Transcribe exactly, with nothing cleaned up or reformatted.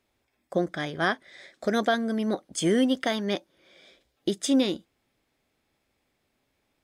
今回はこの番組もじゅうにかいめ、いちねん